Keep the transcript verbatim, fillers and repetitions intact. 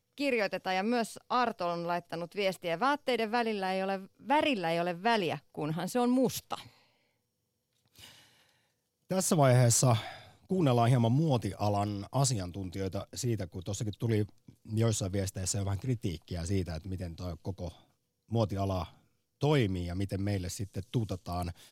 kirjoitetaan ja myös Arto on laittanut viestiä. Vaatteiden välillä ei ole, värillä ei ole väliä, kunhan se on musta. Tässä vaiheessa kuunnellaan hieman muotialan asiantuntijoita siitä, kun tuossakin tuli joissain viesteissä jo vähän kritiikkiä siitä, että miten tuo koko muotiala toimii ja miten meille sitten tuutetaan